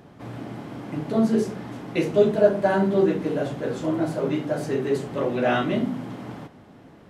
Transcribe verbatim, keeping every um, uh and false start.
Entonces, estoy tratando de que las personas ahorita se desprogramen